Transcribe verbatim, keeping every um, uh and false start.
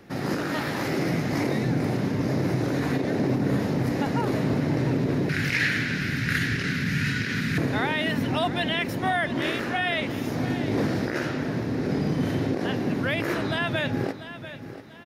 Alright, this is Open Expert main race. Race eleven.